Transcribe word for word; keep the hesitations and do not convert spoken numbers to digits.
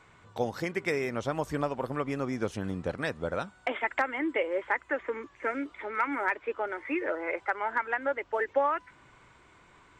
Con gente que nos ha emocionado, por ejemplo, viendo vídeos en internet, ¿verdad? Exactamente, exacto, son, son, son vamos, archiconocidos. Estamos hablando de Pol Pot,